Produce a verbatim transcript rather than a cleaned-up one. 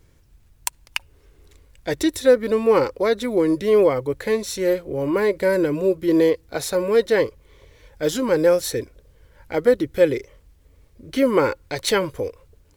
Atitire binom a wɔagye wɔn din wɔ agokansie wɔ ɔman Ghana mu bi ne Asamoah Gyan, Azumah Nelson, Abedi Pele, Gima Acheampong,